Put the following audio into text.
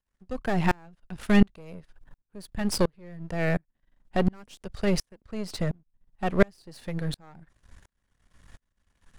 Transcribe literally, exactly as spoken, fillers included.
The book I have, a friend gave, whose pencil here and there had notched the place that pleased him, at rest his fingers are.